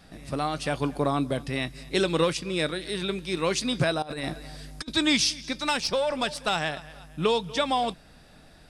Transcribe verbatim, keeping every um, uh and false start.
फलां शेखुल कुरान बैठे हैं, इल्म रोशनी है, इल्म की रोशनी फैला रहे हैं। कितनी कितना शोर मचता है, लोग जमा